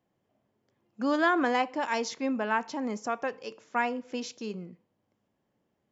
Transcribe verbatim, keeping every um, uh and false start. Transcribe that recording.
Gula Melaka Ice Cream belacan and salted egg fried fish skin